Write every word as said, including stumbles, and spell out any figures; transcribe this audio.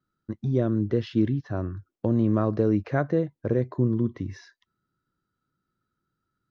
Iam deŝiritan, oni maldelikate rekunlutis.